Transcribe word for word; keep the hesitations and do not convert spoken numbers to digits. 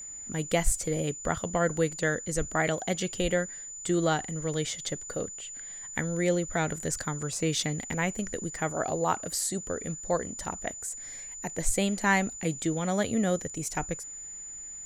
My guest today, Bracha Bard-Wigder, is a bridal educator, doula, and relationship coach. I'm really proud of this conversation, and I think that we cover a lot of super important topics. At the same time, I do want to let you know that these topics